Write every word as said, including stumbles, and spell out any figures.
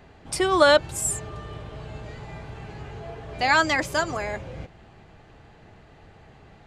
Tulips. They're on there somewhere.